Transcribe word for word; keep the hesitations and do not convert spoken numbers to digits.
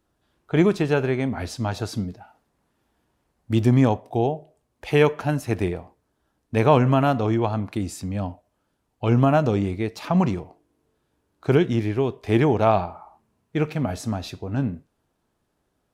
그리고 제자들에게 말씀하셨습니다. 믿음이 없고 패역한 세대여, 내가 얼마나 너희와 함께 있으며 얼마나 너희에게 참으리요. 그를 이리로 데려오라. 이렇게 말씀하시고는